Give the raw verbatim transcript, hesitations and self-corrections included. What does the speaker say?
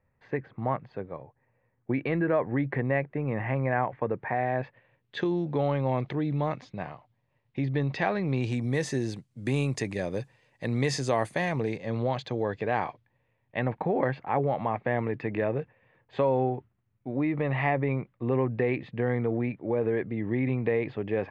six months ago. We ended up reconnecting and hanging out for the past two going on three months now. He's been telling me he misses being together and misses our family and wants to work it out. And of course, I want my family together. So we've been having little dates during the week, whether it be reading dates or just